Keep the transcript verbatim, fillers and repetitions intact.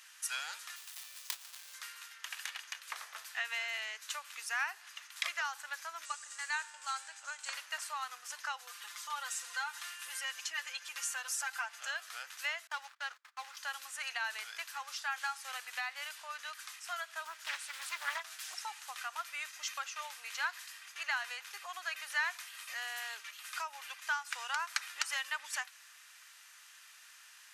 Evet, çok güzel. Bir de hatırlatalım, bakın neler kullandık. Öncelikle soğanımızı kavurduk. Sonrasında üzerine içine de iki diş sarımsak attık. Evet. Ve tavuklar, havuçlarımızı ilave ettik. Evet. Havuçlardan sonra biberleri koyduk. Sonra tavuk göğsümüzü böyle ufak ufak ama büyük kuşbaşı olmayacak ilave ettik. Onu da güzel e, kavurduktan sonra üzerine bu sefer